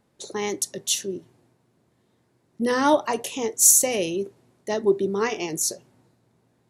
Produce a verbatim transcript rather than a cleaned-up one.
plant a tree. Now I can't say that would be my answer.